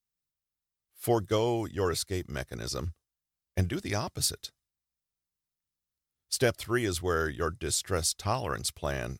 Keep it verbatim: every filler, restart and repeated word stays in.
Forgo your escape mechanism and do the opposite. Step three is where your distress tolerance plan